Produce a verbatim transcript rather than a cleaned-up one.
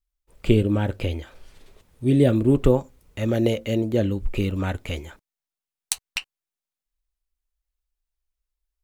Ker mar Kenya. William Ruto ema ne en jalup ker mar Kenya.